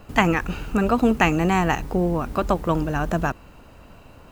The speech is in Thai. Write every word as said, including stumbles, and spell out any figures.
แต่งอ่ะมันก็คงแต่งแน่ๆแหละกูอ่ะก็ตกลงไปแล้วแต่แบบ